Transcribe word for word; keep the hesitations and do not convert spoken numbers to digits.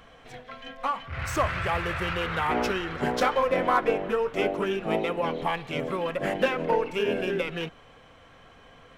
Ah, some y'all living in a dream. Jabbo them a big beauty queen when they walk on the road. Them both healing them in.